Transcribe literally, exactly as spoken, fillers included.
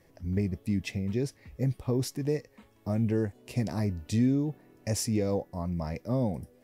I made a few changes and posted it under Can I Do S E O on My Own?